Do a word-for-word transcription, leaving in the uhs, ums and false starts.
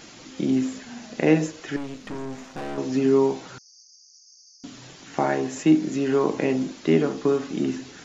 is S three two four zero five six zero and date of birth is